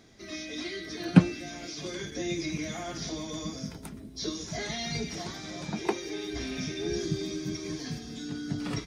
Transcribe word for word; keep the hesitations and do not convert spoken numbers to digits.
So thank God.